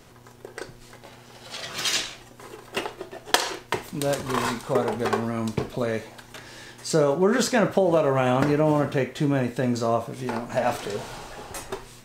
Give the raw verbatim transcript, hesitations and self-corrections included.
That gives you quite a bit of room to play. So we're just going to pull that around. You don't want to take too many things off if you don't have to.